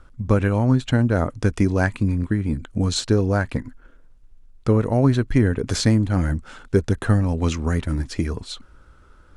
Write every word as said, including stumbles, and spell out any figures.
but it always turned out that the lacking ingredient was still lacking, though it always appeared at the same time that the Colonel was right on its heels.